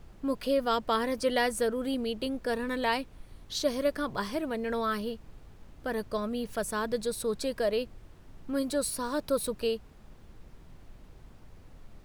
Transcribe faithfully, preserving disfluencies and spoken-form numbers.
मूंखे वापार जे लाइ ज़रूरी मीटिंग करण लाइ शहर खां ॿाहिरि वञिणो आहे, पर क़ौमी फ़साद जो सोचे करे मुंहिंजो साहु थो सुके।